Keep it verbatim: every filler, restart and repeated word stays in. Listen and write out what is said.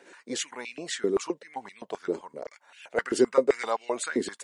y su reinicio en los últimos minutos de la jornada. Representantes de la bolsa insisten